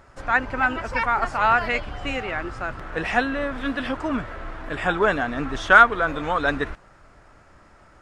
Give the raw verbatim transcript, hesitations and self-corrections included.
طبعا كمان ارتفاع اسعار هيك كثير يعني صار. الحل عند الحكومه. الحل وين يعني؟ عند الشعب ولا عند المو... عند